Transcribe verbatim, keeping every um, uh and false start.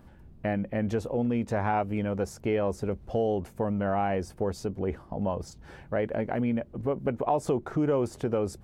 and and just only to have, you know, the scales sort of pulled from their eyes forcibly almost, right? I, I mean, but, but also kudos to those